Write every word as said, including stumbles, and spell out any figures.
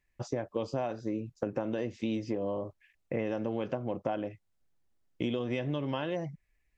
hacía cosas así, saltando edificios, eh, dando vueltas mortales. Y los días normales